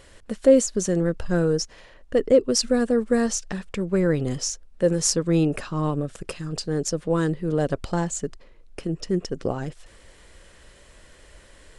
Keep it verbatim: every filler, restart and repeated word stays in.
The face was in repose, but it was rather rest after weariness than the serene calm of the countenance of one who led a placid, contented life.